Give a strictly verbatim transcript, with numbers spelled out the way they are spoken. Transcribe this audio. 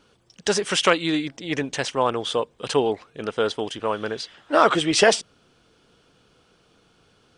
Does it frustrate you that you, you didn't test Ryan Allsop at all in the first forty-five minutes? No, because we tested